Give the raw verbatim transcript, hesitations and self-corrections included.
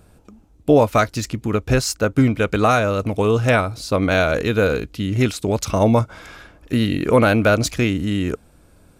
bor faktisk i Budapest, da byen bliver belejret af den Røde Hær, som er et af de helt store traumer i, under anden verdenskrig i